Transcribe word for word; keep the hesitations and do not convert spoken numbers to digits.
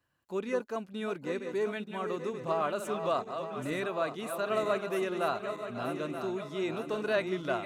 Courier ಕಂಪ್ನಿಯೋರ್ಗೆ payment ಮಾಡೋದು ಭಾಳ ಸುಲ್ಭ, ನೇರವಾಗಿ ಸರಳವಾಗಿದೆ ಎಲ್ಲ. ನಂಗಂತೂ ಏನೂ ತೊಂದ್ರೆ ಆಗ್ಲಿಲ್ಲ.